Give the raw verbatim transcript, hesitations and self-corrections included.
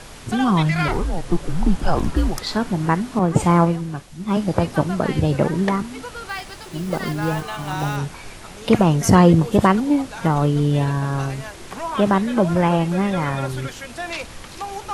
Đúng rồi, bữa là tôi cũng đi thử cái workshop làm bánh thôi sao, nhưng mà cũng thấy người ta chuẩn bị đầy đủ lắm. Chuẩn bị uh, bằng cái bàn xoay một cái bánh á, rồi uh, cái bánh bông lan á là